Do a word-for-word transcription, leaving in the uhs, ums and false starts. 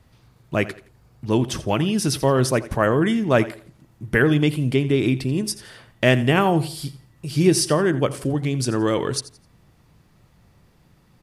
like low twenties as far as like priority, like barely making game day eighteens. And now he, he has started, what, four games in a row or